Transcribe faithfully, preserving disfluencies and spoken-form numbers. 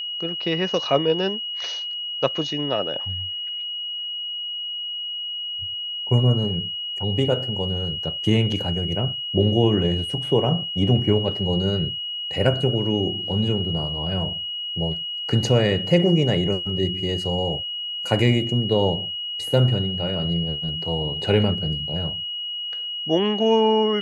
그렇게 해서 가면은 나쁘지는 않아요. 음. 그러면은 경비 같은 거는 그러니까 비행기 가격이랑 몽골 내에서 숙소랑 이동 비용 같은 거는 대략적으로 어느 정도 나와요? 뭐 근처에 태국이나 이런 데에 비해서 가격이 좀 더 비싼 편인가요? 아니면 더 저렴한 편인가요? 몽골